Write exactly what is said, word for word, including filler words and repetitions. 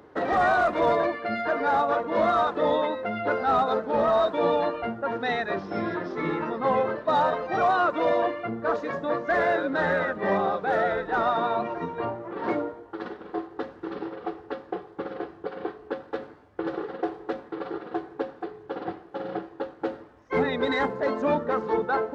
Głodu, karnawał głodu, karnawał głodu, tak zmerešiš mnogo głodu, kao šisto zeme povelja. Svoj mi nesaj cuka zuda